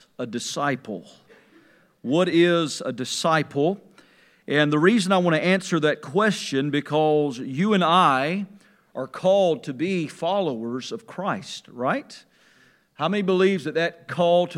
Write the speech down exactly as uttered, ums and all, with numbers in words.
a disciple? What is a disciple? And the reason I want to answer that question, because you and I are called to be followers of Christ, right? How many believes that that call to